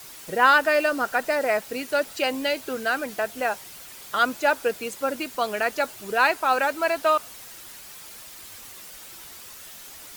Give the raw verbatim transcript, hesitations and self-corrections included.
राग आयलो म्हाका त्या रॅफ्रीचो चेन्नय टुर्नामेंटांतल्या. आमच्या प्रतिस्पर्धी पंगडाच्या पुराय फावराद मरे तो.